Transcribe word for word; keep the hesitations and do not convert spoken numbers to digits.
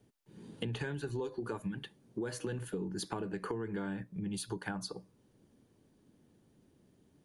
In terms of local government, West Lindfield is part of the Ku-ring-gai Municipal Council.